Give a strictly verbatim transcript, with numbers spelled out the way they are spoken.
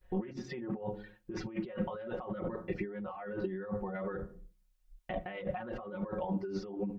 reach the Senior Bowl this weekend on the N F L Network. If you're in Ireland or Europe, wherever, uh, N F L Network on D A Z N